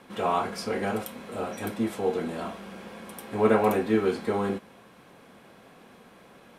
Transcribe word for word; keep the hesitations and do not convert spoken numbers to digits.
doc, so I got an uh, empty folder now. And what I want to do is go in